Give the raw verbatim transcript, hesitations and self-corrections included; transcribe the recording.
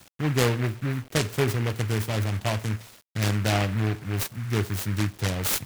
we'll go, we'll, we'll take place a look at this as I'm talking, and uh, we'll, we'll go through some details.